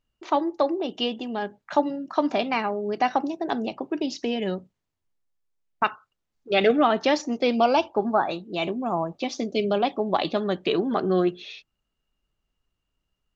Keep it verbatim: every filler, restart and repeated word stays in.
Phóng túng này kia, nhưng mà không không thể nào người ta không nhắc đến âm nhạc của Britney Spears được. Hoặc dạ đúng rồi, Justin Timberlake cũng vậy. Dạ đúng rồi, Justin Timberlake cũng vậy thôi, mà kiểu mọi người